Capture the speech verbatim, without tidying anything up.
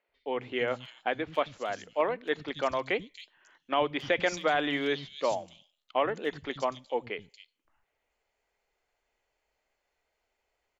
over here as the first value. All right, let's click on OK. Now the second value is Tom. All right, let's click on OK.